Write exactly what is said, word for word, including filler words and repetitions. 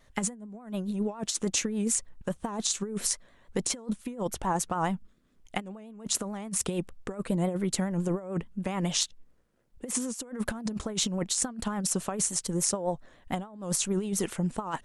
as in the morning he watched the trees, the thatched roofs, the tilled fields pass by, and the way in which the landscape, broken at every turn of the road, vanished. This is a sort of contemplation which sometimes suffices to the soul, and almost relieves it from thought.